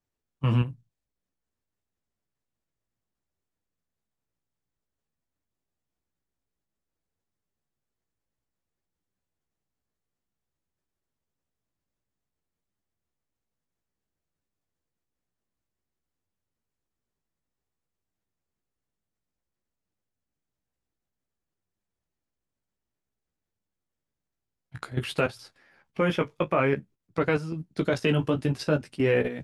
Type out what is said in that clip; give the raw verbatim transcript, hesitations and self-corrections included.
Uhum. Ok, gostaste. Pois, op- opá, por acaso tocaste aí num ponto interessante que é